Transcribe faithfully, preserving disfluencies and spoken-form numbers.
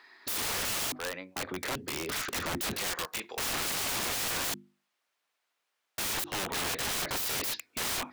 braining like we could be if, if we took care of our people. Whole world aspects, you know.